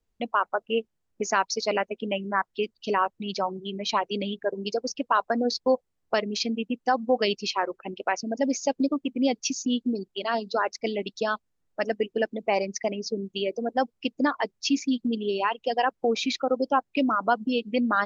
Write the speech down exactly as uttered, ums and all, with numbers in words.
अपने पापा के हिसाब से चला था कि नहीं मैं आपके खिलाफ नहीं जाऊंगी, मैं शादी नहीं करूंगी। जब उसके पापा ने उसको परमिशन दी थी तब वो गई थी शाहरुख खान के पास में। मतलब इससे अपने को कितनी अच्छी सीख मिलती है ना, जो आजकल लड़कियां मतलब बिल्कुल अपने पेरेंट्स का नहीं सुनती है। तो मतलब कितना अच्छी सीख मिली है यार, कि अगर आप कोशिश करोगे तो आपके माँ बाप भी एक दिन मान